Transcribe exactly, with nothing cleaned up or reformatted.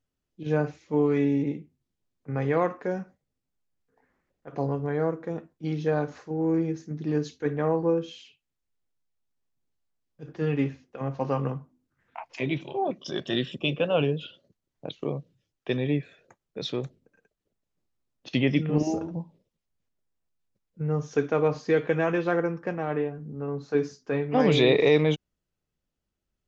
Já fui a Maiorca, a Palma de Maiorca, e já fui assim, de Ilhas Espanholas a Tenerife. Estão a faltar o nome. Tenerife, oh, Tenerife fica em Canárias. Acho eu. Tenerife, acho eu. Fica tipo. Não sei. Não sei, estava a associar Canárias à Grande Canária. Não sei se tem. Não, mais... mas é, é mesmo.